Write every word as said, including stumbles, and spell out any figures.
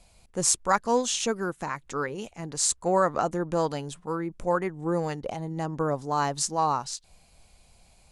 The Spreckels Sugar Factory and a score of other buildings were reported ruined and a number of lives lost.